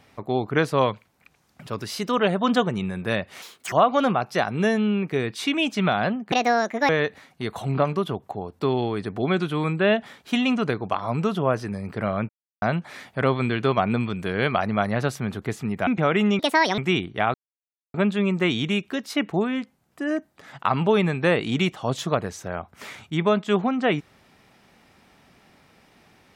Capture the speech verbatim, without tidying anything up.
하고 그래서 저도 시도를 해본 적은 있는데 저하고는 맞지 않는 그 취미지만 그래도 그걸 이게 건강도 좋고 또 이제 몸에도 좋은데 힐링도 되고 마음도 좋아지는 그런 여러분들도 맞는 분들 많이 많이 하셨으면 좋겠습니다. 별이님께서 영디 야근 중인데 일이 끝이 보일 듯 안 보이는데 일이 더 추가됐어요. 이번 주 혼자 이...